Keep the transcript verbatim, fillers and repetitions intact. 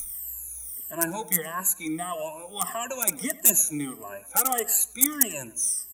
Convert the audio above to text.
And I hope you're asking now, well, how do I get this new life? How do I experience